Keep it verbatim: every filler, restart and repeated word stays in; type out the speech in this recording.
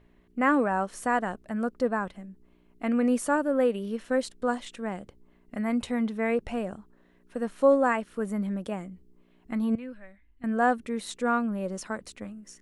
Now Ralph sat up and looked about him, and when he saw the lady he first blushed red, and then turned very pale, for the full life was in him again, and he knew her, and love drew strongly at his heartstrings.